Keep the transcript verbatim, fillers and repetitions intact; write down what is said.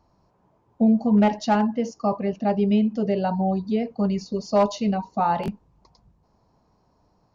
Un commerciante scopre il tradimento della moglie con il suo socio in affari.